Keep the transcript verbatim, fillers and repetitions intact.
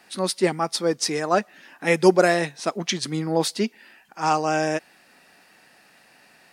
budúcnosti a mať svoje ciele a je dobré sa učiť z minulosti, ale